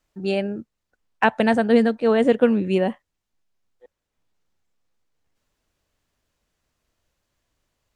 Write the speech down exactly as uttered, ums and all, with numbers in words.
Bien, apenas ando viendo qué voy a hacer con mi vida.